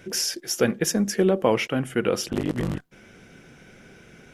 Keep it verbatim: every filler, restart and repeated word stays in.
Sex ist ein essenzieller Baustein für das Leben.